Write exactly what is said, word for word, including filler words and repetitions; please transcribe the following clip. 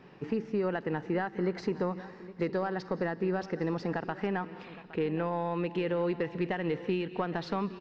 La tenacidad, el éxito de todas las cooperativas que tenemos en Cartagena, que no me quiero hoy precipitar en decir cuántas son.